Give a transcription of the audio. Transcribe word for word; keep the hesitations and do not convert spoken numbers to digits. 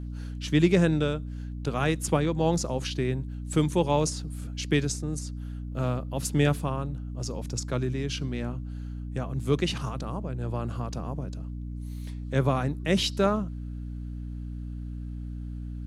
Schwierige Hände, drei, zwei Uhr morgens aufstehen, fünf Uhr raus spätestens äh, aufs Meer fahren, also auf das Galiläische Meer. Ja, und wirklich hart arbeiten. Er war ein harter Arbeiter. Er war ein echter